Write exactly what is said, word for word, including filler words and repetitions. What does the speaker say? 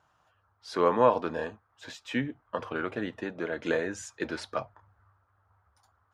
Ce hameau ardennais se situe entre les localités de La Glaise et de Spa.